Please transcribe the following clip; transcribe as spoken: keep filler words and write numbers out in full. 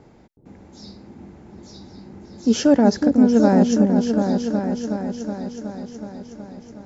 Еще раз, как называется?